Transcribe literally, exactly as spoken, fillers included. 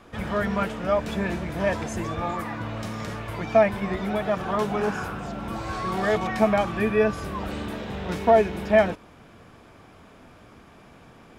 Thank you very much for the opportunity we've had this season, Lord. We thank you that you went down the road with us, that we were able to come out and do this. We pray that the town is